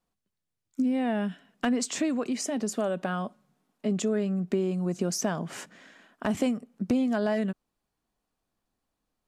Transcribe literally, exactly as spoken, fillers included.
Yeah. And it's true what you said as well about enjoying being with yourself. I think being alone